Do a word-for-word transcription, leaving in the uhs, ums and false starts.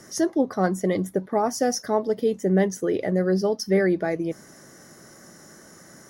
Simple consonants, the process complicates immensely and the results vary by the